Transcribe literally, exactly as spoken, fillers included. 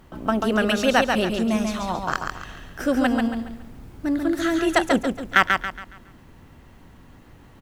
บางทีมันไม่ใช่แบบเพลงที่แม่ชอบอะคือมันมันมันค่อนข้างที่จะอึดอัด